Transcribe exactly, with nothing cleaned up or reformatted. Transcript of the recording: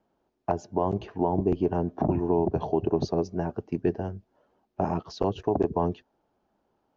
از بانک وام بگیرن پول رو به خودروساز نقدی بدن و اقساط رو به بانک